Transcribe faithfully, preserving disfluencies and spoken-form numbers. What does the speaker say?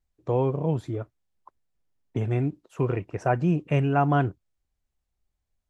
todo Rusia, tienen su riqueza allí, en la mano.